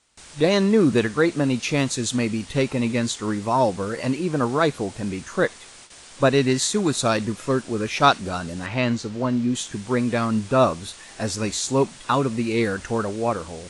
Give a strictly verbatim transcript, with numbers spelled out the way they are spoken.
Dan knew that a great many chances may be taken against a revolver, and even a rifle can be tricked. But it is suicide to flirt with a shotgun in the hands of one used to bring down doves as they sloped out of the air toward a waterhole.